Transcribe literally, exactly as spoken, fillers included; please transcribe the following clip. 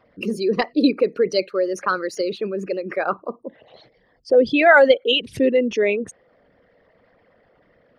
because you you could predict where this conversation was going to go. So here are the eight food and drinks.